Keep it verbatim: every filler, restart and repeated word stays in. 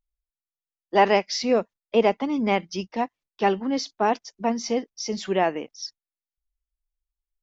La reacció era tan enèrgica que algunes parts van ser censurades.